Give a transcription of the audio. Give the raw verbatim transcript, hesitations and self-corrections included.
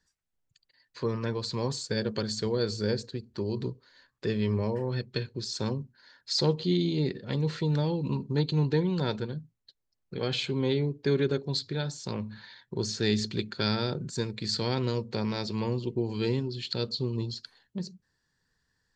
Foi um negócio mal sério, apareceu o exército e tudo, teve maior repercussão. Só que aí no final meio que não deu em nada, né? Eu acho meio teoria da conspiração. Você explicar dizendo que só, ah, não, tá nas mãos do governo dos Estados Unidos. Mas